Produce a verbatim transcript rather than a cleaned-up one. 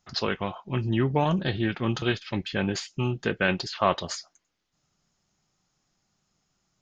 Schlagzeuger, und Newborn erhielt Unterricht vom Pianisten der Band des Vaters.